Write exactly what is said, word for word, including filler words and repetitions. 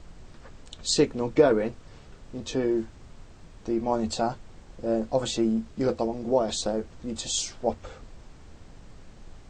signal going into the monitor. Uh, obviously you got the wrong wire, so you need to swap